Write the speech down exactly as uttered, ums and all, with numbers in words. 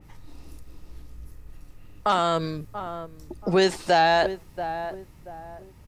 Um, um, with that, with that, with that.